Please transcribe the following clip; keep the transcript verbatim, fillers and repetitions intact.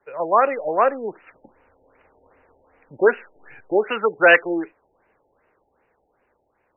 a lot of a lot of you. This this is exactly.